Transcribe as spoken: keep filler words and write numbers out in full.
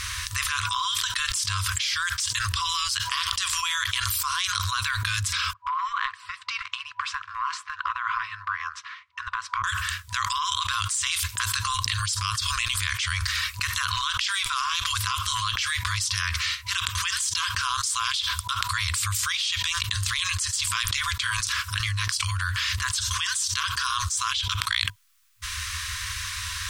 They've got all the good stuff, shirts and polos, activewear, and fine leather goods, all at fifty to eighty percent less than other high-end brands. And the best part, they're all about safe, ethical, and responsible manufacturing. Get that luxury vibe without the luxury price tag. Hit up quince.com slash upgrade for free shipping and three hundred sixty-five day returns on your next order. That's quince.com slash upgrade.